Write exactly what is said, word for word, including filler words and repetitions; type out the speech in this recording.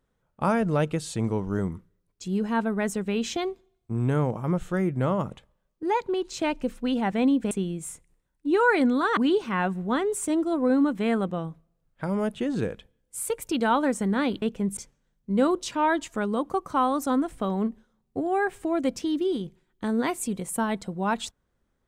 I'd like a single room. Do you have a reservation? No, I'm afraid not. Let me check if we have any vacancies. You're in luck. We have one single room available. How much is it? sixty dollars a night. Vacant. No charge for local calls on the phone or for the T V unless you decide to watch.